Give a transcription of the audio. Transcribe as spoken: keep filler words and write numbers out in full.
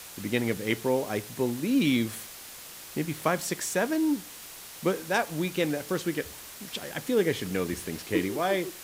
the beginning of April, I believe, maybe five, six, seven. But that weekend, that first weekend, which I, I feel like I should know these things, Katie. Why?